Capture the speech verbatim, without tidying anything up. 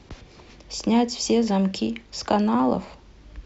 снять все замки с каналов